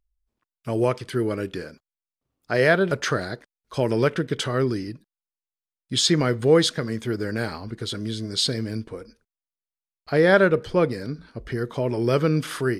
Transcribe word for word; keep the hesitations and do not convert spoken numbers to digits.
I'll walk you through what I did. I added a track called Electric Guitar Lead. You see my voice coming through there now because I'm using the same input. I added a plugin up here called eleven Free.